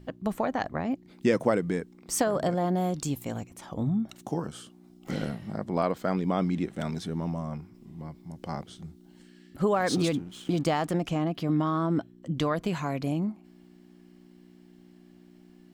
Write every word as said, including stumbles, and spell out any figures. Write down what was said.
before that, right? Yeah, quite a bit. So, Atlanta, do you feel like it's home? Of course. Yeah, I have a lot of family. My immediate family's here. My mom, my, my pops, and who are your your dad's a mechanic. Your mom, Dorothy Harding.